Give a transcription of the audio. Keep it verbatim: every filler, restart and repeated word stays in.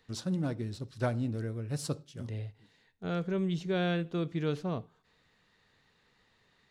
선임하기 위해서 부단히 노력을 했었죠. 네. 아, 그럼 이 시간 또 빌어서